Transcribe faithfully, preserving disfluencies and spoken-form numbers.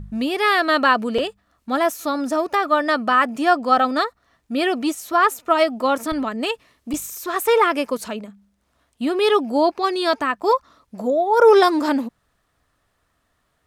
मेरा आमाबाबुले मलाई सम्झौता गर्न बाध्य गराउन मेरो विश्वास प्रयोग गर्छन् भन्ने विश्वासै लागेको छैन। यो मेरो गोपनीयताको घोर उल्लङ्घन हो।